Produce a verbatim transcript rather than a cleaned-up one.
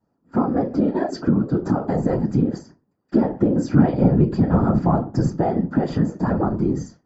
From maintenance crew to top executives, get things right and we cannot afford to spend precious time on this.